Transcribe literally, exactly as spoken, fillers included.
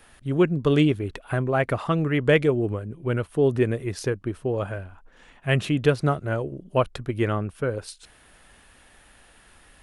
You wouldn't believe it, I am like a hungry beggar woman when a full dinner is set before her, and she does not know what to begin on first.